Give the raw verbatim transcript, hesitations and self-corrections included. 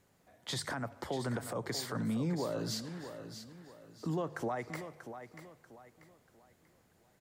just kind of pulled into focus for me was, look, like,